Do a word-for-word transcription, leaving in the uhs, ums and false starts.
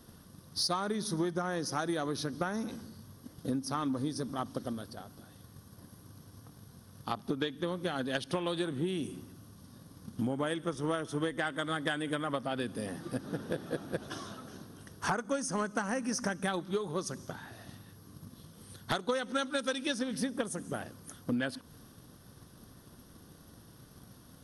सारी सुविधाएं, सारी आवश्यकताएं इंसान वहीं से प्राप्त करना चाहता है। आप तो देखते हो कि आज एस्ट्रोलॉजर भी मोबाइल पर सुबह सुबह क्या करना क्या नहीं करना बता देते हैं। हर कोई समझता है कि इसका क्या उपयोग हो सकता है, हर कोई अपने अपने तरीके से विकसित कर सकता है।